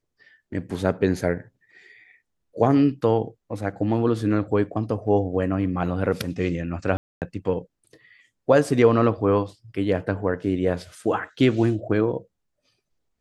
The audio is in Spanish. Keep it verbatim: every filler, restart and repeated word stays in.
Me puse a pensar cuánto, o sea, cómo evolucionó el juego y cuántos juegos buenos y malos de repente vinieron en nuestras vidas. Tipo, ¿cuál sería uno de los juegos que llegaste a jugar que dirías, ¡fua! ¡Qué buen juego!